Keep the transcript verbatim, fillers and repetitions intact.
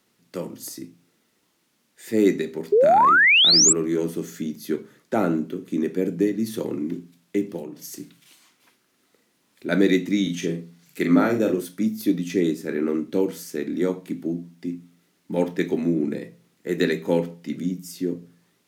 tolsi. Fede portai al glorioso uffizio, tanto chi ne perdeva i sonni e i polsi. La meretrice, che mai dall'ospizio di Cesare non torse gli occhi putti, morte comune e delle corti vizio,